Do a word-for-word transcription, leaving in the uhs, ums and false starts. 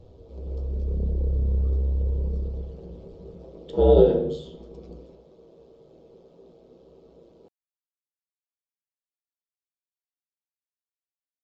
times